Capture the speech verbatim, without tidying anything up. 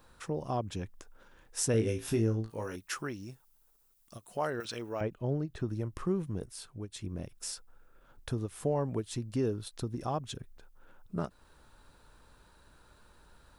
natural object, say a field or a tree, acquires a right only to the improvements which he makes, to the form which he gives to the object, not